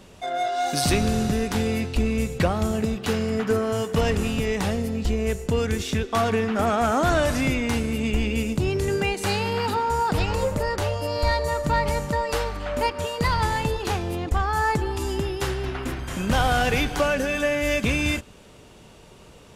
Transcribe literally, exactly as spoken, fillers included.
जिंदगी की गाड़ी के दो पहिए हैं, ये पुरुष और नारी। इनमें से हो एक भी अनपढ़ तो ये कठिनाई है भारी। नारी पढ़ लेगी